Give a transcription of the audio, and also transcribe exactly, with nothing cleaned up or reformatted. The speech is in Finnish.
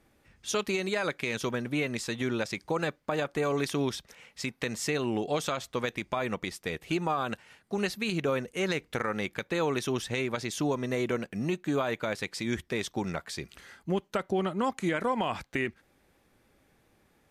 Sotien jälkeen Suomen viennissä jylläsi konepajateollisuus, sitten selluosasto veti painopisteet himaan, kunnes vihdoin elektroniikkateollisuus heivasi Suomineidon nykyaikaiseksi yhteiskunnaksi. Mutta kun Nokia romahti,